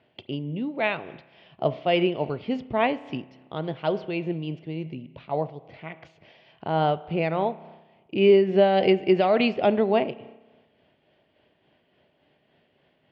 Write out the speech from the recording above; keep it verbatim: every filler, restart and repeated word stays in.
a new round of fighting over his prize seat on the House Ways and Means Committee, the powerful tax uh, panel, is, uh, is, is already underway.